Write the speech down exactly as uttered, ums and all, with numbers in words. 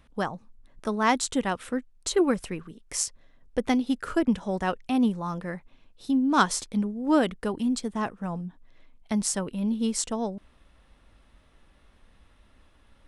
Well, the lad stood out for two or three weeks, but then he couldn't hold out any longer. He must and would go into that room, and so in he stole.